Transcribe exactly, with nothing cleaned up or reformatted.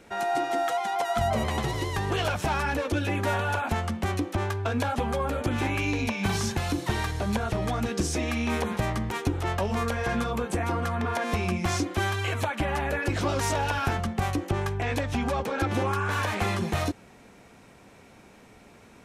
Will I find a believer? Another one who believes, another one to deceive. Over and over, down on my knees. If I get any closer, and if you open up wide,